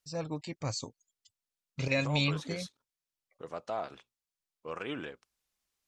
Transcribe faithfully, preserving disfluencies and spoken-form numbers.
Es algo que pasó. No, pero es que Realmente, es- fue fatal. Fue horrible.